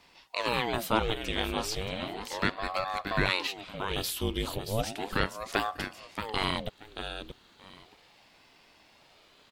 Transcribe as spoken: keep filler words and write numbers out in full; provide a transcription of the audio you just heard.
E da mesma forma que tivemos mais, mais tudo e robusto,